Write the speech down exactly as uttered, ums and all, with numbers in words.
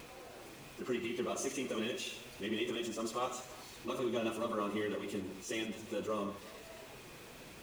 They're pretty deep. They're about sixteenth of an inch, maybe an eighth of an inch in some spots. Luckily, we've got enough rubber on here that we can sand the drum